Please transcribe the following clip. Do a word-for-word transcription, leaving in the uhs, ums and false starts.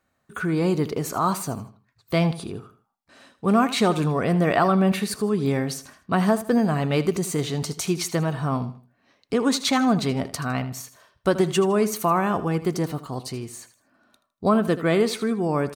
created is awesome. Thank you. When our children were in their elementary school years, my husband and I made the decision to teach them at home. It was challenging at times, but the joys far outweighed the difficulties. One of the greatest rewards